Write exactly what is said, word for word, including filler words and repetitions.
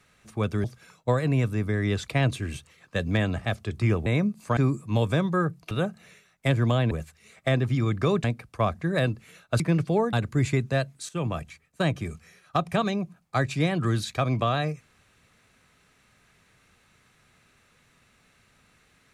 whether it's or any of the various cancers that men have to deal with. Name to Movember, enter mine with. And if you would go to Frank Proctor, and as you can afford, I'd appreciate that so much. Thank you. Upcoming, Archie Andrews coming by.